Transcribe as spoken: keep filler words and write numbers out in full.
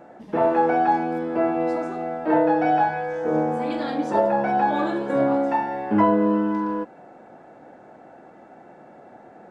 Ça y est, dans la musique, on le fait, c'est parti.